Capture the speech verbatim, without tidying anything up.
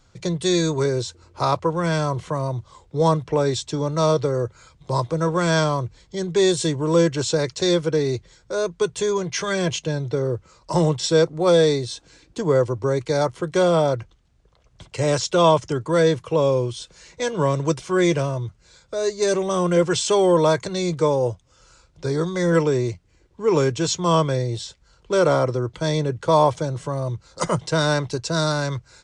it can do is hop around from one place to another, bumping around in busy religious activity, uh, but too entrenched in their own set ways to ever break out for God, cast off their grave clothes, and run with freedom, uh, yet alone ever soar like an eagle. They are merely religious mummies, let out of their painted coffin from time to time